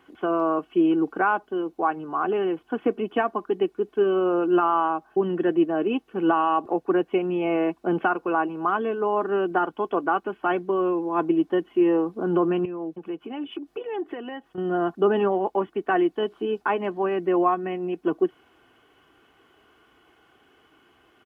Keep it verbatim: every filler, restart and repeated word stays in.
să fi lucrat cu animale, să se priceapă cât de cât la un grădinărit, la o curățenie în țarcul animalelor, dar totodată să aibă abilități în domeniul întreținerii și, bineînțeles, în domeniul ospitalității ai nevoie de oameni plăcuți